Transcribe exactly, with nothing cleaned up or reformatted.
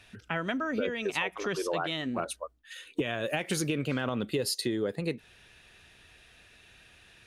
I remember hearing Actress Again. Last one. Yeah, Actress Again came out on the P S two. I think it